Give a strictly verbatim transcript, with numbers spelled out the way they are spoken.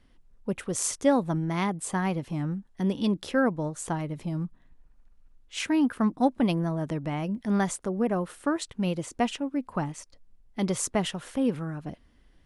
which was still the mad side of him and the incurable side of him, shrank from opening the leather bag unless the widow first made a special request and a special favor of it.